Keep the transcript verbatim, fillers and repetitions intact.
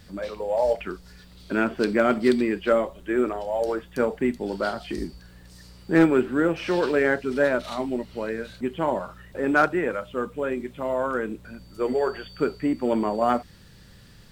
I made a little altar. And I said, God, give me a job to do, and I'll always tell people about you. Then it was real shortly after that, I want to play a guitar. And I did. I started playing guitar, and the Lord just put people in my life.